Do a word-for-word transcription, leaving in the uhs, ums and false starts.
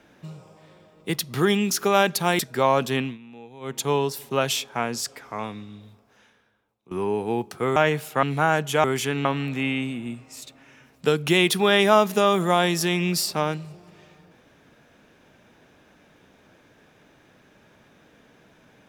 It brings glad tidings, God in mortal flesh has come. Lo, pray from Magi Virgin from the east, the gateway of the rising sun.